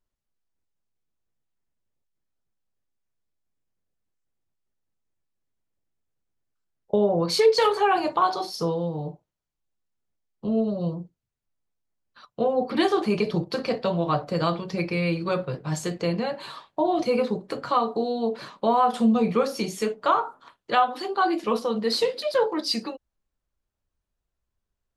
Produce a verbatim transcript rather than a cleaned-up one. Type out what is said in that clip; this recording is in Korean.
어, 실제로 사랑에 빠졌어. 어, 어, 그래서 되게 독특했던 것 같아. 나도 되게 이걸 봐- 봤을 때는, 어, 되게 독특하고, 와, 정말 이럴 수 있을까? 라고 생각이 들었었는데, 실질적으로 지금